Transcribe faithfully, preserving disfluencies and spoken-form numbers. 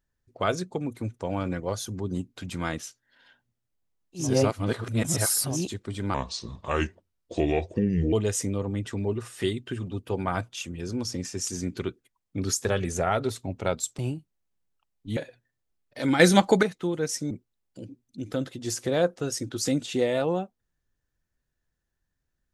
Quase como que um pão é um negócio bonito demais. Você E só aí, fala que conhece esse e, tipo de massa. Aí coloca um molho, assim, normalmente um molho feito do tomate mesmo, sem ser esses intru- industrializados, comprados. sim, E é é mais uma cobertura, assim, um, um tanto que discreta, assim, tu sente ela,